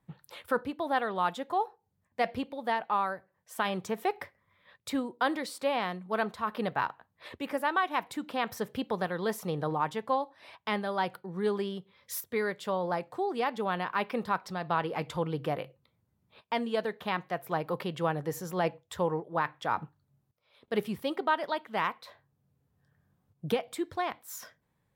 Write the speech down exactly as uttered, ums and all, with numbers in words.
for people that are logical, that people that are scientific, to understand what I'm talking about. Because I might have two camps of people that are listening, the logical and the like really spiritual, like, cool, yeah, Joanna, I can talk to my body. I totally get it. And the other camp that's like, okay, Joanna, this is like total whack job. But if you think about it like that, get two plants